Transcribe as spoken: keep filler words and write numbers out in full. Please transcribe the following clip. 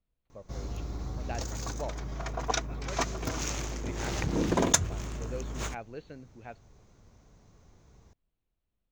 corporation on that front as well. So let's move on to the actual uh, for those who have listened, who have